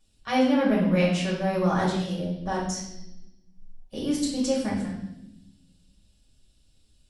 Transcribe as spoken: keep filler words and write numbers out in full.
I have never been rich or very well educated, but it used to be different for me.